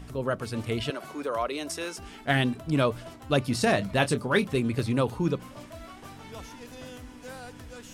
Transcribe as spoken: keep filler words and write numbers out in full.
representation of who their audience is. And, you know, like you said, that's a great thing because you know who the